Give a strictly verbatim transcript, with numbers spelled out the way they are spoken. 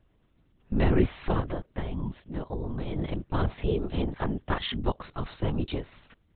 Mary's father thanks the old man and passes him an untouched box of sandwiches.